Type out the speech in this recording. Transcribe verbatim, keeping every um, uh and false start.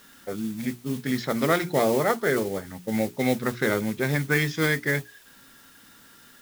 utilizando la licuadora, pero bueno, como, como prefieras. Mucha gente dice de que